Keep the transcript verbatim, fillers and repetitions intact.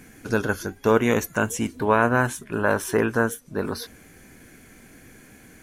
Dentro del refectorio están situadas las celdas de los fieles.